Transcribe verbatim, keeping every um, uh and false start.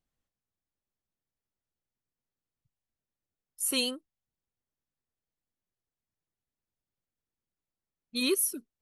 Sim, isso.